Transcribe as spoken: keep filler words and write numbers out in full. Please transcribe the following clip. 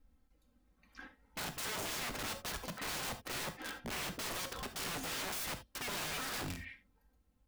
Il possède la particularité de ne pouvoir être utilisé sur tous les menus.